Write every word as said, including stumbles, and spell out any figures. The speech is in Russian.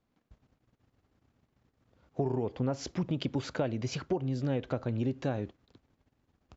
Урод, у нас спутники пускали и до сих пор не знают, как они летают.